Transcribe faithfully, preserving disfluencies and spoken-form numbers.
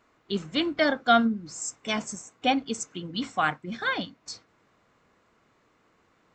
If winter comes, can spring be far behind?